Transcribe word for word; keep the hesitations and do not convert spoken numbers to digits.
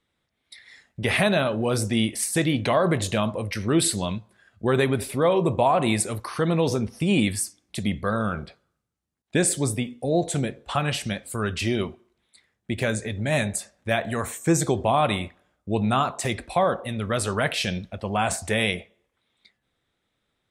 Gehenna was the city garbage dump of Jerusalem, where they would throw the bodies of criminals and thieves to be burned. This was the ultimate punishment for a Jew, because it meant that your physical body will not take part in the resurrection at the last day.